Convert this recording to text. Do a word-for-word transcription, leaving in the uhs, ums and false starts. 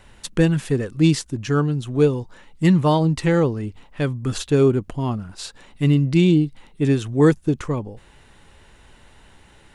benefit at least the Germans will involuntarily have bestowed upon us, and indeed it is worth the trouble.